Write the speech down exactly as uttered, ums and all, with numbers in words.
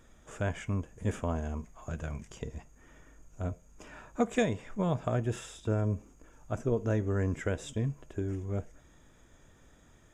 fashioned. If I am, I don't care. Uh, okay, well, I just um, I thought they were interesting to uh,